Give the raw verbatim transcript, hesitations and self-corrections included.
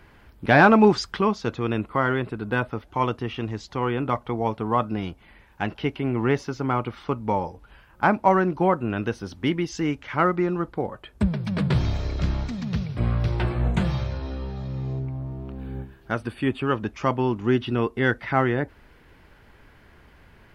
Guyana moves closer to an inquiry into the death of politician-historian Doctor Walter Rodney and kicking racism out of football. I'm Oren Gordon, and this is B B C Caribbean Report. As the future of the troubled regional air carrier